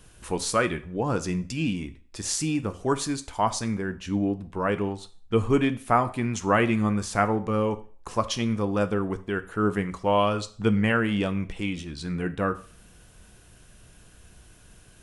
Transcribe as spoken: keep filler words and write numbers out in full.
Full-sighted was, indeed, to see the horses tossing their jeweled bridles, the hooded falcons riding on the saddle-bow, clutching the leather with their curving claws, the merry young pages in their dark